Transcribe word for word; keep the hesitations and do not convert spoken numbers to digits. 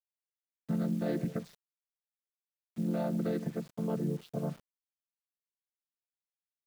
أنا بدايتي كانت لا بدايتي كانت في ماريو بصراحة.